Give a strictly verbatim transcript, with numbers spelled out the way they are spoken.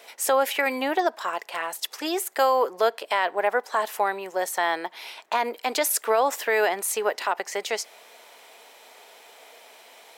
So if you're new to the podcast, please go look at whatever platform you listen and, and just scroll through and see what topics interest you.